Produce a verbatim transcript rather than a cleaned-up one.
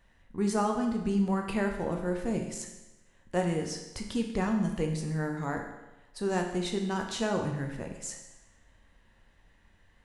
resolving to be more careful of her face, that is, to keep down the things in her heart so that they should not show in her face.